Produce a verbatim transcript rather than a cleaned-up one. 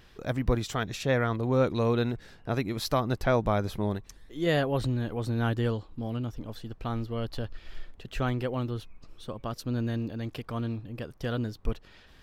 everybody's trying to share around the workload, and I think it was starting to tell by this morning. Yeah, it wasn't it wasn't an ideal morning. I think obviously the plans were to, to try and get one of those sort of batsmen and then and then kick on and, and get the tail enders, but